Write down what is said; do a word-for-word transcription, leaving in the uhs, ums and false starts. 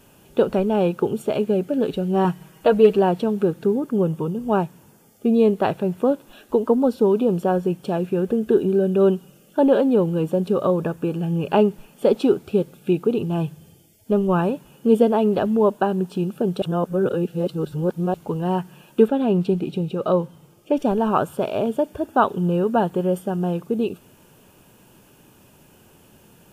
Động thái này cũng sẽ gây bất lợi cho Nga, đặc biệt là trong việc thu hút nguồn vốn nước ngoài. Tuy nhiên, tại Frankfurt cũng có một số điểm giao dịch trái phiếu tương tự như London. Hơn nữa, nhiều người dân châu Âu, đặc biệt là người Anh, sẽ chịu thiệt vì quyết định này. Năm ngoái, người dân Anh đã mua ba mươi chín phần trăm bất lợi của Nga được phát hành trên thị trường châu Âu. Chắc chắn là họ sẽ rất thất vọng nếu bà Theresa May quyết định